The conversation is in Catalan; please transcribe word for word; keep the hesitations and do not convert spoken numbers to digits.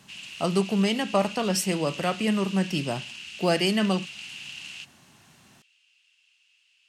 El document aporta la seua pròpia normativa, coherent amb el